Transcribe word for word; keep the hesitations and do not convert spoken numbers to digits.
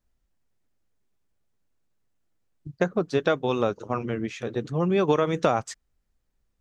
দেখো, যেটা বললা ধর্মের বিষয়, যে ধর্মীয় গোঁড়ামি তো আছে।